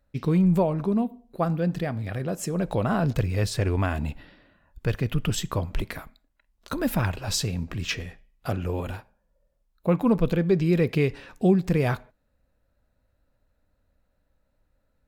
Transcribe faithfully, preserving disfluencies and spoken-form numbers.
ci coinvolgono quando entriamo in relazione con altri esseri umani, perché tutto si complica. Come farla semplice, allora? Qualcuno potrebbe dire che oltre a